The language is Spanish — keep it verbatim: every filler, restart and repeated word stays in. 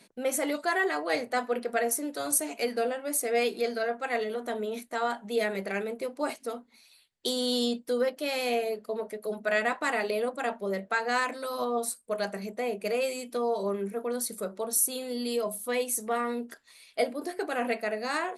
Me salió cara la vuelta porque para ese entonces el dólar B C B y el dólar paralelo también estaba diametralmente opuesto y tuve que como que comprar a paralelo para poder pagarlos por la tarjeta de crédito o no recuerdo si fue por Zinli o FaceBank. El punto es que para recargar